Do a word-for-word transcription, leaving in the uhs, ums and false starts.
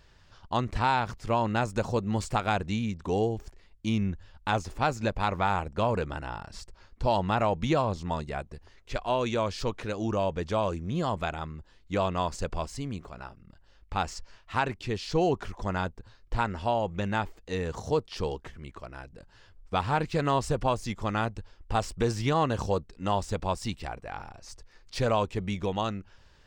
آن تخت را نزد خود مستقر دید، گفت این از فضل پروردگار من است تا مرا بیازماید که آیا شکر او را به جای می آورم یا ناسپاسی می کنم. پس هر که شکر کند تنها به نفع خود شکر می کند و هر که ناسپاسی کند پس به زیان خود ناسپاسی کرده است، چرا که بیگمان